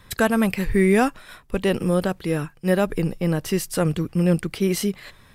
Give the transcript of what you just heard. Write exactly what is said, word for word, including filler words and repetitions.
Det er godt, at man kan høre på den måde, der bliver netop en, en artist, som du, nu nævnte du Casey,